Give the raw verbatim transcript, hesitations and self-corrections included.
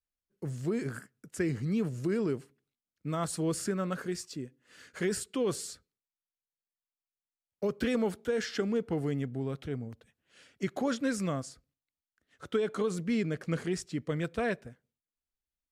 ви, цей гнів вилив на свого Сина на хресті. Христос отримав те, що ми повинні були отримувати. І кожен з нас, хто як розбійник на хресті, пам'ятаєте?